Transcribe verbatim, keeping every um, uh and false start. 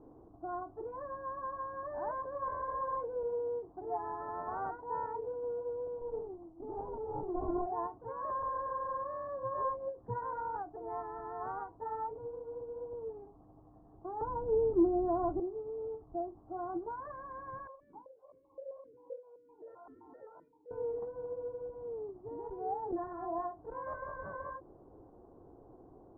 Попрятались, прятались, зеленая травонька, прятались. Ой, мы огнишечко маленькое, зеленая трава.